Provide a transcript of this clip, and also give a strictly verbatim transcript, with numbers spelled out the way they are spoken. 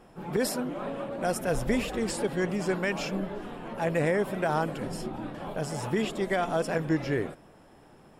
Wissen, dass das Wichtigste für diese Menschen eine helfende Hand ist. Das ist wichtiger als ein Budget.